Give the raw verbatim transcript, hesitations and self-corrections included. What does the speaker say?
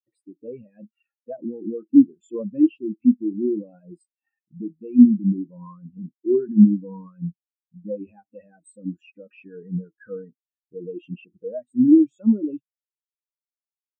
that they had, that won't work either. So eventually people realize that they need to move on. In order to move on, they have to have some structure in their current relationship with their ex. And then there's some relationships